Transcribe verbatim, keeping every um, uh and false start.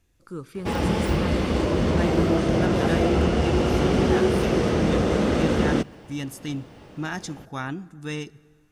Cửa phiên giao dịch sáng nay, ngày mười một tháng năm tại đây, công ty cổ phần đã khởi động Việt Nam VnSteel, mã chứng khoán V